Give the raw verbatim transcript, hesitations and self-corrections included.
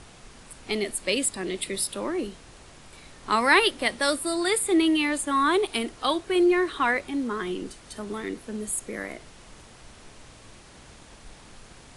And it's based on a true story. All right, get those little listening ears on and open your heart and mind to learn from the Spirit.